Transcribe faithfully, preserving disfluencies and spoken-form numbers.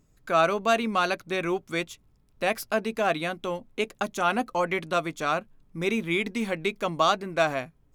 ਕਾਰੋਬਾਰੀ ਮਾਲਕ ਦੇ ਰੂਪ ਵਿੱਚ, ਟੈਕਸ ਅਧਿਕਾਰੀਆਂ ਤੋਂ ਇੱਕ ਅਚਾਨਕ ਆਡਿਟ ਦਾ ਵਿਚਾਰ ਮੇਰੀ ਰੀੜ੍ਹ ਦੀ ਹੱਡੀ ਕੰਬਾ ਦਿੰਦਾ ਹੈ।